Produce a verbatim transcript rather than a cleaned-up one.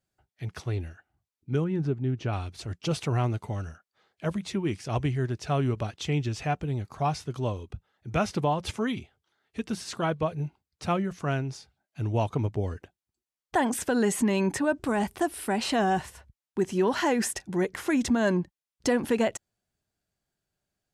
and cleaner. Millions of new jobs are just around the corner. Every two weeks, I'll be here to tell you about changes happening across the globe. And best of all, it's free. Hit the subscribe button, tell your friends, and welcome aboard. Thanks for listening to A Breath of Fresh Earth with your host, Rick Friedman. Don't forget